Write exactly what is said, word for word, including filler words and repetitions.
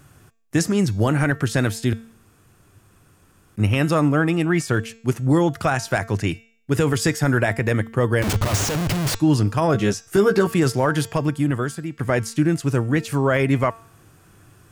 This means one hundred percent of students in hands-on learning and research with world-class faculty. With over six hundred academic programs across seventeen schools and colleges, Philadelphia's largest public university provides students with a rich variety of opportunities